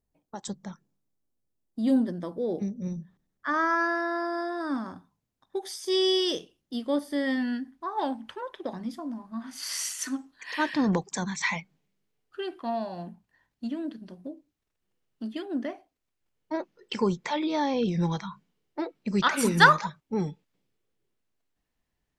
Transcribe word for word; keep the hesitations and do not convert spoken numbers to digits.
맞췄다. 이용된다고? 응, 응. 아, 혹시 이것은, 아, 토마토도 아니잖아. 아, 진짜. 토마토는 먹잖아, 잘. 그러니까, 이용된다고? 이용돼? 어? 이거 이탈리아에 유명하다. 어? 이거 아, 이탈리아 진짜? 유명하다. 응.